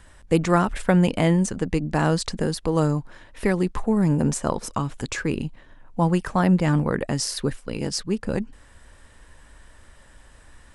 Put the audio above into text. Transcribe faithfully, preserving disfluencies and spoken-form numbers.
They dropped from the ends of the big boughs to those below, fairly pouring themselves off the tree, while we climbed downward as swiftly as we could.